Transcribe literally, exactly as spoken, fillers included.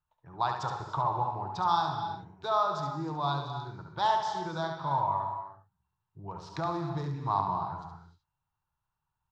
and lights up the car one more time. And when he does, he realizes in the backseat of that car was Scully's baby mama.